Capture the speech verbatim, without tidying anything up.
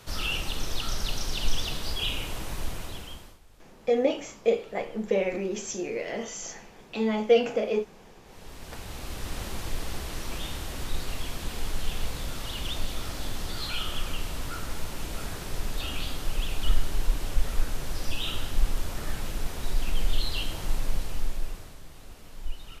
It makes it like very serious, and I think that it